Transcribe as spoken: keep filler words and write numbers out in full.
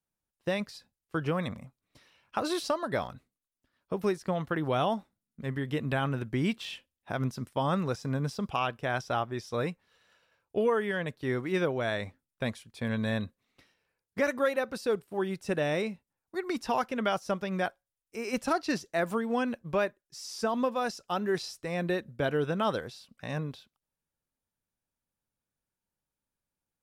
Thanks for joining me. How's your summer going? Hopefully it's going pretty well. Maybe you're getting down to the beach, having some fun, listening to some podcasts, obviously, or you're in a cube. Either way, thanks for tuning in. We got a great episode for you today. We're going to be talking about something that it touches everyone, but some of us understand it better than others. And